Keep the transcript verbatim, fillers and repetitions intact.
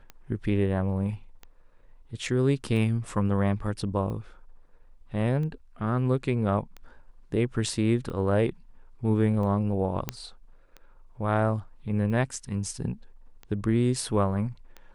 repeated Emily. It truly came from the ramparts above, and, on looking up, they perceived a light moving along the walls, while, in the next instant, the breeze swelling,